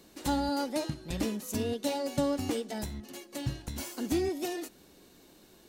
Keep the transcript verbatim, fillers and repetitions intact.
havet med min segelbåt idag. Om du vill